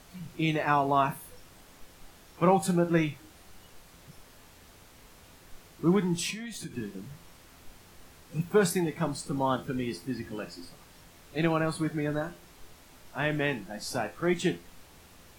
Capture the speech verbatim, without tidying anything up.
in our life. But ultimately, we wouldn't choose to do them. The first thing that comes to mind for me is physical exercise. Anyone else with me on that? Amen, they say. Preach it.